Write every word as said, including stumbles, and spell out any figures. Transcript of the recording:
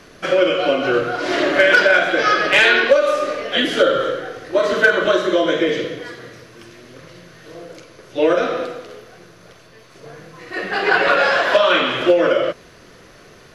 Toilet plunger. Fantastic. And what's, you sir, what's your favorite place to go on vacation? Florida? Fine, Florida.